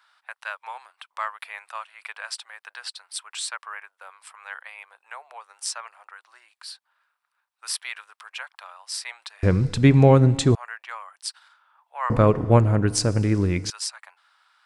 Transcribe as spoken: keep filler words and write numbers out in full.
At that moment, Barbicane thought he could estimate the distance which separated them from their aim at no more than seven hundred leagues. The speed of the projectile seemed to him to be more than two hundred yards, or about one hundred seventy leagues a second.